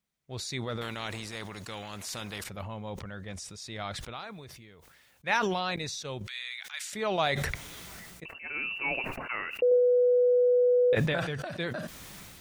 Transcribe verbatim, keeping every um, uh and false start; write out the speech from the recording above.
We'll see whether or not he's able to go on Sunday for the home opener against the Seahawks. But I'm with you. That line is so big. I feel like they're, they're, they're,